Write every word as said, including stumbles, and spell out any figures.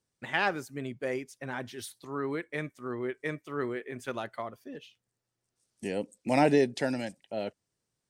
have as many baits, and I just threw it and threw it and threw it until I caught a fish. Yep. When I did tournament uh,